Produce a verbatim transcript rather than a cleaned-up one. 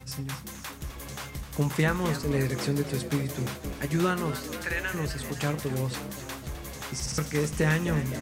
Señor. Confiamos en la dirección de tu Espíritu. Ayúdanos, entrénanos a escuchar tu voz. Porque este año